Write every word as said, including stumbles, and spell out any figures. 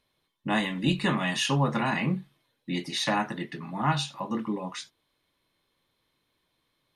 Nei in wike mei in soad rein wie it dy saterdeitemoarns aldergelokst.